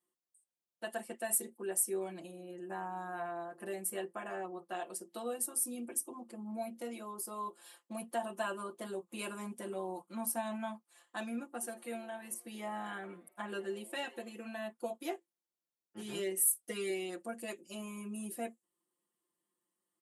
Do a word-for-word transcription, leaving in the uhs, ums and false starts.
la tarjeta de circulación, eh, la credencial para votar, o sea, todo eso siempre es como que muy tedioso, muy tardado, te lo pierden, te lo, no, o sea, no. A mí me pasó que una vez fui a, a lo del I F E a pedir una copia, uh-huh. y este, porque eh, mi I F E